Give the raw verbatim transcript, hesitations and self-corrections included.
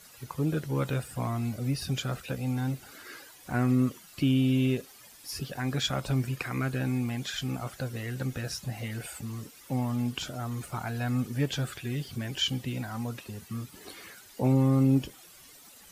gegründet wurde von WissenschaftlerInnen, ähm, die sich angeschaut haben, wie kann man den Menschen auf der Welt am besten helfen und ähm, vor allem wirtschaftlich Menschen, die in Armut leben. Und